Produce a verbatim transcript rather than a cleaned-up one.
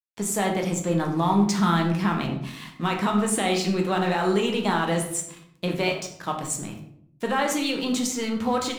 episode that has been a long time coming, my conversation with one of our leading artists, Yvette Coppersmith. For those of you interested in portrait